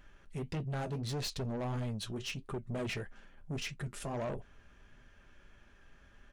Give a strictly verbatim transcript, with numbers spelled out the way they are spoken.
It did not exist in lines which he could measure, which he could follow.